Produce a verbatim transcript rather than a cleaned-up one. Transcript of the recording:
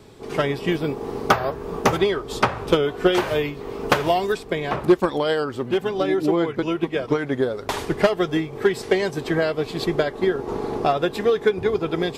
It's using uh, veneers to create a, a longer span. Different layers of different layers wood, of wood glued together. Glued together to cover the increased spans that you have, as you see back here, uh, that you really couldn't do with a dimensional